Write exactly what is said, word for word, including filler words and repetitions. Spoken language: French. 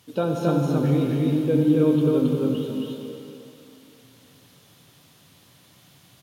Tan san san juif, demi l'autre l'autre